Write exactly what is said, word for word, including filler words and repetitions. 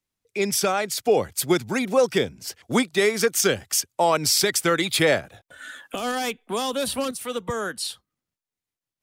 Inside Sports with Reed Wilkins. Weekdays at six on six thirty C H E D. All right. Well, this one's for the birds.